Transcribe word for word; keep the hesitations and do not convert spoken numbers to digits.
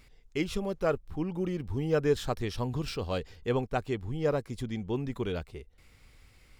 এই সময় তার ফুলগুরির ভূঁইয়াদের সাথে সংঘর্ষ হয় এবং তাকে ভূঁইয়ারা কিছুদিন বন্দী করে রাখে